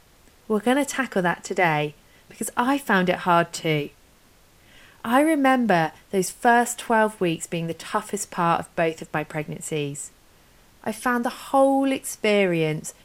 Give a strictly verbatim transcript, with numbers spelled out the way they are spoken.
We're going to tackle that today because I found it hard too. I remember those first twelve weeks being the toughest part of both of my pregnancies. I found the whole experience